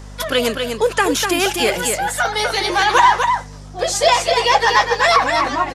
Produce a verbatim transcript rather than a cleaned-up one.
bringen, bringen und dann stehlt ihr es.